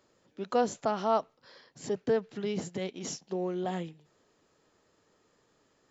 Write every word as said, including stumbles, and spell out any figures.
because StarHub certain place there is no line